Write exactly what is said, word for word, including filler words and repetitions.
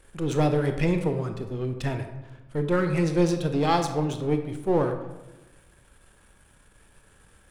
It was rather a painful one to the lieutenant, for during his visit to the Osbornes the week before,